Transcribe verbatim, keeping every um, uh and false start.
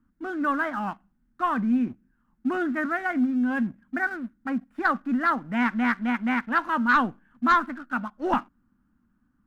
มึงโดนไล่ออกก็ดีมึงจะไม่ได้มีเงินไม่ต้องไปเที่ยวกินเหล้าแดกแดกแดกแดกแล้วก็เมาเมาเสร็จก็กลับมาอ้วก